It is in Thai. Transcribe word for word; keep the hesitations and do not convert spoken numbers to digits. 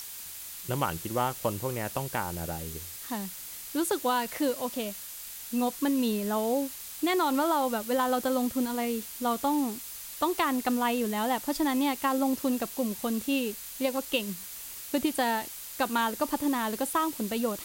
น้ำหวานคิดว่าคนพวกนี้ต้องการอะไรค่ะรู้สึกว่าคือโอเคงบมันมีแล้วแน่นอนว่าเราแบบเวลาเราจะลงทุนอะไรเราต้องต้องการกำไรอยู่แล้วแหละเพราะฉะนั้นเนี่ยการลงทุนกับกลุ่มคนที่เรียกว่าเก่งเพื่อที่จะกลับมาแล้วก็พัฒนาแล้วก็สร้างผลประโยชน์